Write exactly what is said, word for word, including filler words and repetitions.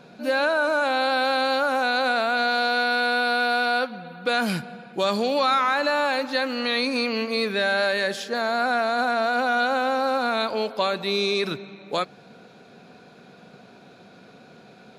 دابة وهو على جمعهم إذا يشاء قدير.